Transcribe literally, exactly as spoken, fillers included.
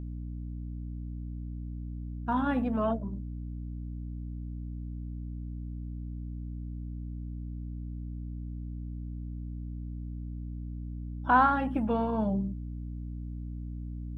Ai, que bom. Ai, que bom.